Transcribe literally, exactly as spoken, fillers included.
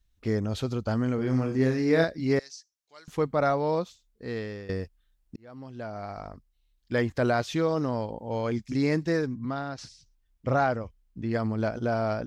que nosotros también lo vivimos el día a día, y es, ¿cuál fue para vos, eh, digamos, la, la instalación o, o el cliente más raro, digamos, la, la,